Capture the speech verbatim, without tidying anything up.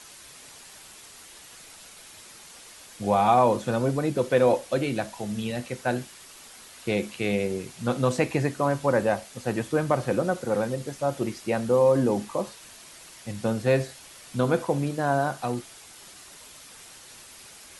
Wow, suena muy bonito, pero oye, ¿y la comida qué tal? Que, que no, no sé qué se come por allá. O sea, yo estuve en Barcelona, pero realmente estaba turisteando low cost. Entonces, no me comí nada. au-